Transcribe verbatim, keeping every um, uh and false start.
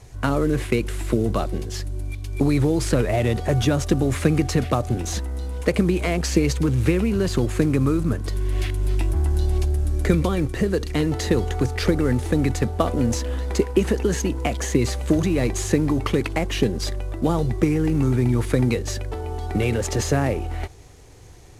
are in effect four buttons. We've also added adjustable fingertip buttons that can be accessed with very little finger movement. Combine pivot and tilt with trigger and fingertip buttons to effortlessly access forty-eight single-click actions while barely moving your fingers. Needless to say,